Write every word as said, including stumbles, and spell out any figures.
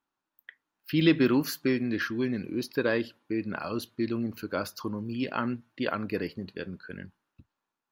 Viele berufsbildende Schulen in Österreich bieten Ausbildungen für Gastronomie an, die angerechnet werden können.